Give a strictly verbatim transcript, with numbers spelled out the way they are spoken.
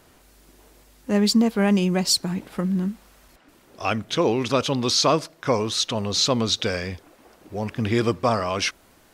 There is never any respite from them. I'm told that on the south coast on a summer's day, one can hear the barrage